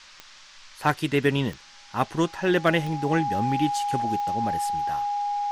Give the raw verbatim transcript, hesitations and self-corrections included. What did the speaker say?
사키 대변인은 앞으로 탈레반의 행동을 면밀히 지켜보겠다고 말했습니다.